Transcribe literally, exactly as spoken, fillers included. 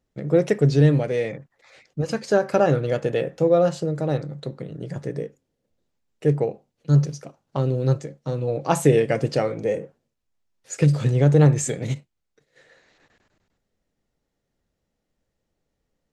ねこれ結構ジレンマで、めちゃくちゃ辛いの苦手で、唐辛子の辛いのが特に苦手で、結構、なんていうんですか、あの、なんていう、あの、汗が出ちゃうんで、結構苦手なんですよね。